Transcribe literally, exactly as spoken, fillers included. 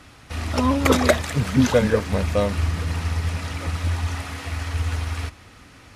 Oh my god. I'm trying to go for my thumb.